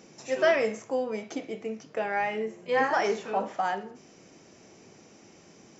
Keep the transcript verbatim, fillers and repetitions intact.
that time in school we keep eating chicken rice if not it's hor-fun